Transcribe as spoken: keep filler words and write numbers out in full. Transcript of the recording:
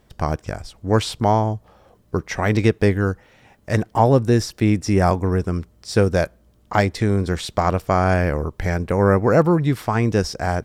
podcast. We're small. We're trying to get bigger. And all of this feeds the algorithm so that iTunes or Spotify or Pandora, wherever you find us at,